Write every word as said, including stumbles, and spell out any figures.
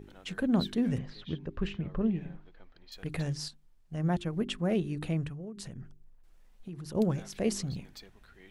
But you could not do this with the push-me-pull-you, because no matter which way you came towards him, he was always facing you,